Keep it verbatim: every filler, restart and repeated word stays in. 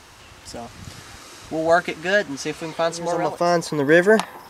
So we'll work it good and see if we can find some more relics. Some finds from the river.